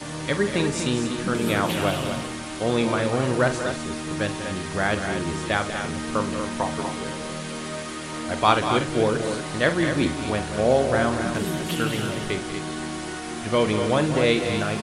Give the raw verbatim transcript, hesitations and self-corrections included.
Everything seemed turning out well, only my own restlessness prevented me gradually establishing a permanent property. I bought a good horse, and every week went all round the country serving the pigs, devoting one day and night